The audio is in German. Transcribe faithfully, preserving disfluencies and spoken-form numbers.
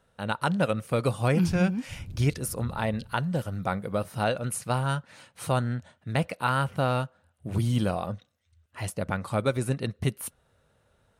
einer anderen Folge. Heute mhm. geht es um einen anderen Banküberfall und zwar von MacArthur Wheeler, heißt der Bankräuber. Wir sind in Pittsburgh.